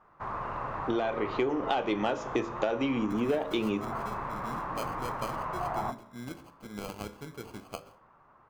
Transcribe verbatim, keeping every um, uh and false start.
La región además está dividida en